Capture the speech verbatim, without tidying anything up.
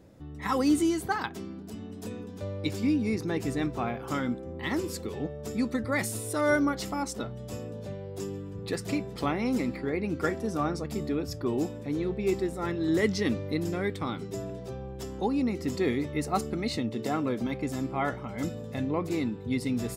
How easy is that? If you use Maker's Empire at home and school, you'll progress so much faster. Just keep playing and creating great designs like you do at school, and you'll be a design legend in no time. All you need to do is ask permission to download Maker's Empire at home and log in using the